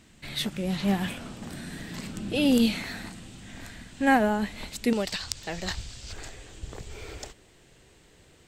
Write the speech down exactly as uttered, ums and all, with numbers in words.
Eso quería enseñarlo. Y nada, estoy muerta, la verdad.